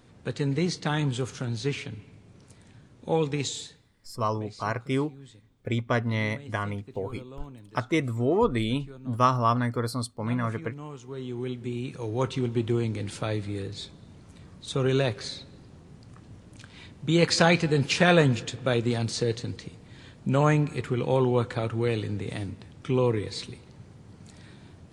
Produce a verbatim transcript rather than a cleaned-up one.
But in these times of transition, all this svalovú partiu, prípadne daný pohyb. A tie dôvody, dva hlavné, ktoré som spomínal, že pre... So relax. Be excited and challenged by the uncertainty, knowing it will all work out well in the end, gloriously.